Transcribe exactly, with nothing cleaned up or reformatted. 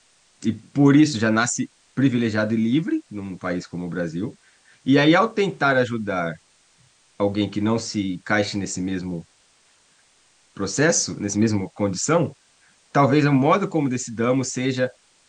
E por isso já nasce privilegiado e livre num país como o Brasil. E aí, ao tentar ajudar alguém que não se encaixe nesse mesmo processo, nesse mesmo condição, talvez o modo como decidamos seja